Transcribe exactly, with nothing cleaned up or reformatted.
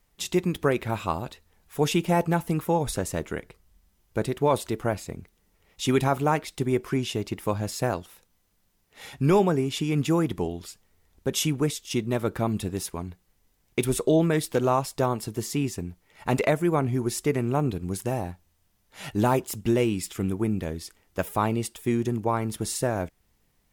It didn't break her heart, for she cared nothing for Sir Cedric, but it was depressing. She would have liked to be appreciated for herself. Normally she enjoyed balls, but she wished she'd never come to this one. It was almost the last dance of the season, and everyone who was still in London was there. Lights blazed from the windows, the finest food and wines were served.